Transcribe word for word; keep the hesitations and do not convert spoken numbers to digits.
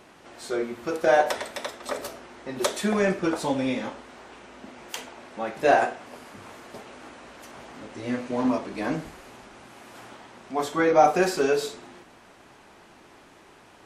So you put that into two inputs on the amp, like that. Let the amp warm up again. What's great about this is